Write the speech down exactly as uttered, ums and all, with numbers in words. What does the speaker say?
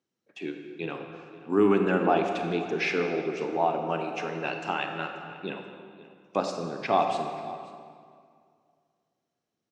to, you know, ruin their life to make their shareholders a lot of money during that time, not, you know, busting their chops. And